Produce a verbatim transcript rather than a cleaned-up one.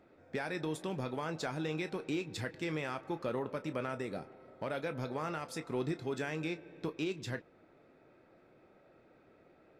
प्यारे दोस्तों, भगवान चाह लेंगे तो एक झटके में आपको करोड़पति बना देगा, और अगर भगवान आपसे क्रोधित हो जाएंगे तो एक झट